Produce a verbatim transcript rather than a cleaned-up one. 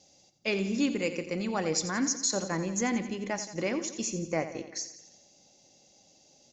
El llibre que teniu a les mans s'organitza en epígrafs breus i sintètics.